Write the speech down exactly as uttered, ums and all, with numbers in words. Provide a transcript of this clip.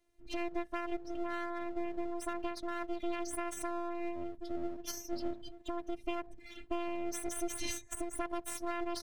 Je devais bien de nos engagements des réalisations qui ont été faites. Ça va de soi,